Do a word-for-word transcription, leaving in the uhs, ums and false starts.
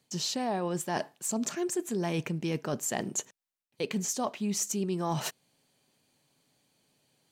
to share was that sometimes a delay can be a godsend. It can stop you steaming off